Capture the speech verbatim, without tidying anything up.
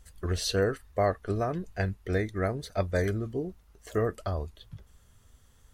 Reserved parkland and playgrounds available throughout.